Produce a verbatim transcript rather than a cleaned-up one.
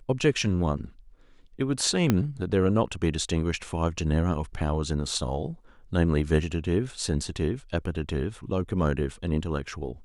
Objection one. It would seem that there are not to be distinguished five genera of powers in the soul, namely vegetative, sensitive, appetitive, locomotive, and intellectual.